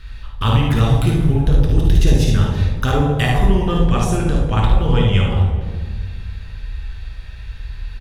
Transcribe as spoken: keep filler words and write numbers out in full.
আমি গ্রাহকের ফোনটা ধরতে চাইছি না, কারণ এখনো ওনার পার্সেলটা পাঠানো হয়নি আমার।